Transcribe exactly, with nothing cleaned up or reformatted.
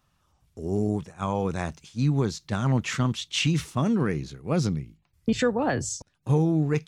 Oh, oh, that he was Donald Trump's chief fundraiser, wasn't he? He sure was. Oh, Rick,